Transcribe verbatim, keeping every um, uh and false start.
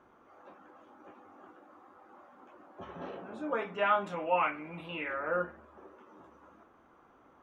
There's a way down to one here.